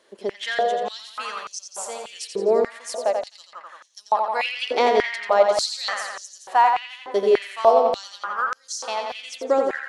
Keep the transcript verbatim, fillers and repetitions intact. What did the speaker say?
because the judge of my feelings on seeing this mournful spectacle, and what greatly added to my distress was the fact that he had fallen by the murderous hand of his brother,